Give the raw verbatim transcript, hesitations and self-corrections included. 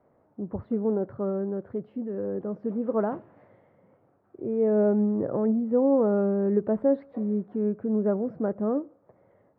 nous poursuivons notre, notre étude dans ce livre-là. Et euh, en lisant euh, le passage qui, que, que nous avons ce matin,